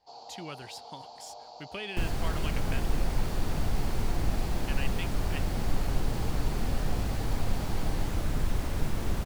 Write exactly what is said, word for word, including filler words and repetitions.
two other songs. We played it as part of like a medley. And I think I